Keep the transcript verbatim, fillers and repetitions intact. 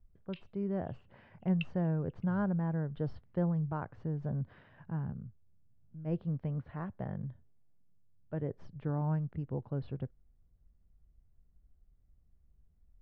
let's do this. And so it's not a matter of just filling boxes and um, making things happen, but it's drawing people closer to